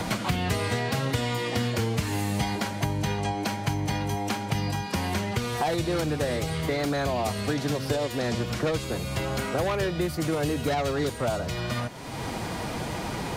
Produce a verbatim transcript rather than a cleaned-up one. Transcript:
How you doing today? Dan Maniloff, Regional Sales Manager for Coachman. I want to introduce you to our new Galleria product.